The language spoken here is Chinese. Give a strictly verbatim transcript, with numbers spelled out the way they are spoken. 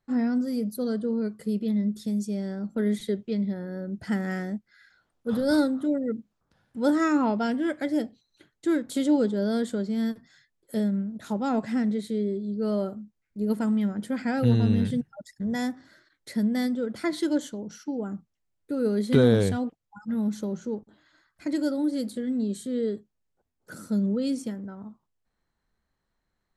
好像自己做了就会可以变成天仙，或者是变成潘安，我觉得就是不太好吧。就是而且就是其实我觉得，首先，嗯，好不好看这是一个一个方面嘛，其实还有一个方面是你嗯，要承担承担，就是它是个手术啊，就有一些那种对，削骨啊那种手术，它这个东西其实你是很危险的。